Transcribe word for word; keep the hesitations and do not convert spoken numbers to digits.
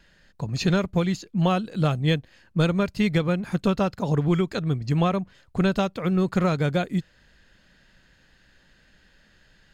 ኮሚሽነር ፖሊስ ማል ላንየን መርመርቲ ገበን ሕቶታት ከቅርቡሉ ቅድሚ ምጅማሮም ኩነታት ጥዕኑ ክረጋጋ